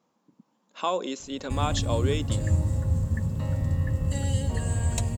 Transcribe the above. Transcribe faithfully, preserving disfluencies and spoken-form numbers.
How is it March already?